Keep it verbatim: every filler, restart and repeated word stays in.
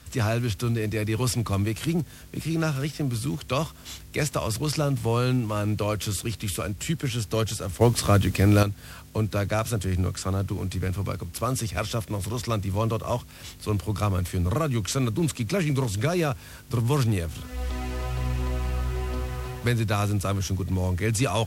Die halbe Stunde, in der die Russen kommen. Wir kriegen, wir kriegen nachher richtigen Besuch. Doch, Gäste aus Russland wollen mal ein deutsches, richtig so ein typisches deutsches Erfolgsradio kennenlernen. Und da gab es natürlich nur Xanadu und die werden vorbeikommen. zwanzig Herrschaften aus Russland, die wollen dort auch so ein Programm einführen. Radio Xanadunski, Klaschindrosgaya, Dvorzhnev. Wenn Sie da sind, sagen wir schon guten Morgen, gell? Sie auch.